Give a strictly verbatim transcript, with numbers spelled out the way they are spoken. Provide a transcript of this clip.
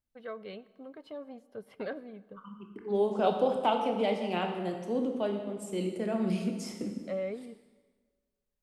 de alguém que tu nunca tinha visto assim na vida. Louco, é o portal que a viagem abre, né? Tudo pode acontecer, literalmente. É isso.